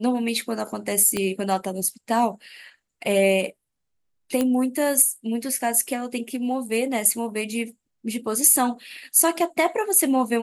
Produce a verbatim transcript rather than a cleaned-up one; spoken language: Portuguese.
Normalmente, quando acontece, quando ela tá no hospital, é, tem muitas, muitos casos que ela tem que mover, né? Se mover de, de posição. Só que até para você mover